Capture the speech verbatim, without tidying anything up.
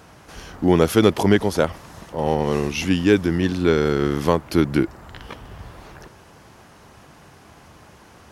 où on a fait notre premier concert en juillet deux mille vingt-deux.